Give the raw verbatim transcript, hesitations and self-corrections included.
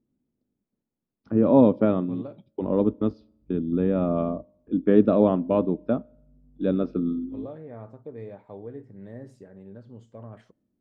هي اه فعلا ممكن ولا تكون قربت ناس في اللي هي البعيدة أوي عن بعض وبتاع، اللي هي الناس ال... والله اعتقد هي حولت الناس، يعني الناس مصطنعه